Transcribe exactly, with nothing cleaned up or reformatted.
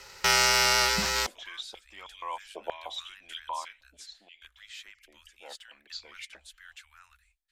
Of the of vast nearby listening appreciate both Eastern and Western spirituality.